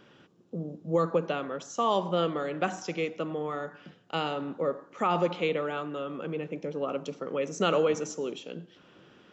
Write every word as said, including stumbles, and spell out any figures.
work with them or solve them or investigate them more um, or provocate around them. I mean, I think there's a lot of different ways. It's not always a solution.